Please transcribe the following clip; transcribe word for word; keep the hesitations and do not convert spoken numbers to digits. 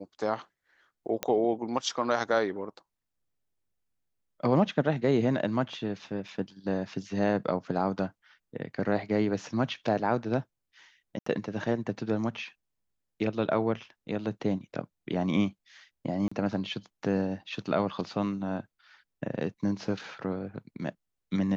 وبتاع. وك- والماتش كان رايح جاي برضه. هو الماتش كان رايح جاي. هنا الماتش في في ال- في الذهاب او في العودة آه، كان رايح جاي. بس الماتش بتاع العودة ده، انت انت تخيل انت بتبدأ الماتش، يلا الأول يلا التاني. طب يعني إيه؟ يعني أنت مثلا الشوط الشوط الأول خلصان آه، اتنين صفر، آه، م- من